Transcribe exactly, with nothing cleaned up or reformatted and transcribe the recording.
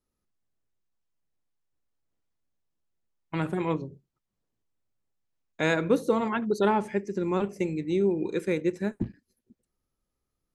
انا فاهم قصدك. آه، بص، هو انا معاك بصراحه في حته الماركتنج دي وايه فايدتها.